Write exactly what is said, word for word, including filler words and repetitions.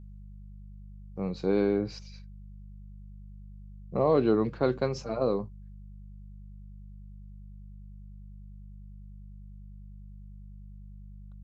Entonces, no, yo nunca he alcanzado.